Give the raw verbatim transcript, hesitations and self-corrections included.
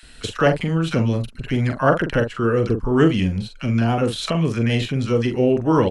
a striking resemblance between the architecture of the Peruvians and that of some of the nations of the Old World.